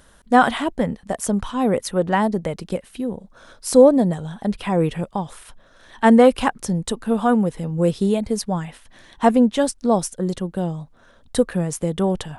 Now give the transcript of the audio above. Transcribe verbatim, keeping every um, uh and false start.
Now it happened that some pirates who had landed there to get fuel saw Nanella and carried her off, and their captain took her home with him, where he and his wife, having just lost a little girl, took her as their daughter.